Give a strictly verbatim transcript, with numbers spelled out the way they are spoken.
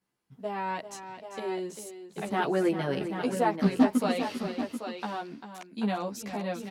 that is it's not willy-nilly. Exactly. That's like that's like um you know, kind of